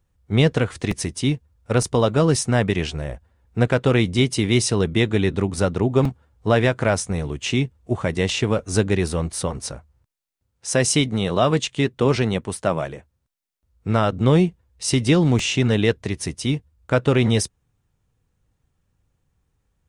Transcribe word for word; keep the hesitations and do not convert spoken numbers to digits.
Метрах в тридцати располагалась набережная, на которой дети весело бегали друг за другом, ловя красные лучи уходящего за горизонт солнца. Соседние лавочки тоже не пустовали. На одной сидел мужчина лет тридцати, который не